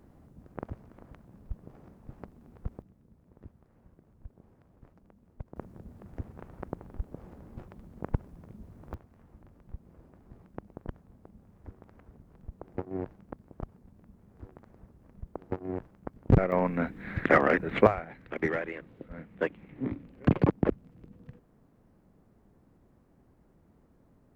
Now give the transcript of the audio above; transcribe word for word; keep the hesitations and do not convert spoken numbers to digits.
Out on the, all right, the fly. I'll be right in. All right. Thank you.